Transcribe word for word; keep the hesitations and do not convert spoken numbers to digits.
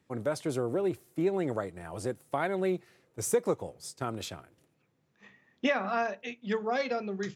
What investors are really feeling right now? Is it finally the cyclicals time to shine? Yeah, uh, you're right on the